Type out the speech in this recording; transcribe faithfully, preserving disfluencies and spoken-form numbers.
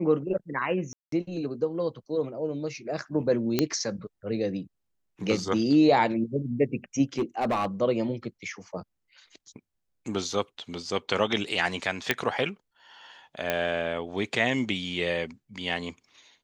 جوارديولا كان عايز يذل اللي قدام لغه الكوره من اول الماتش لاخره، بل ويكسب بالطريقه دي. قد بالظبط ايه يعني المدرب ده تكتيكي لابعد درجه ممكن تشوفها. بالظبط بالظبط الراجل يعني كان فكره حلو، آه وكان بي يعني